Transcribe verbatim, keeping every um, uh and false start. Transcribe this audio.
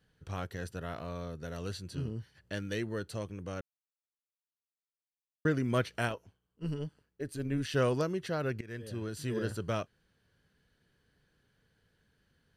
podcast that I uh that I listened to, mm-hmm. and they were talking about really much out. Mm-hmm. It's a new show. Let me try to get into yeah. it and see yeah. what it's about.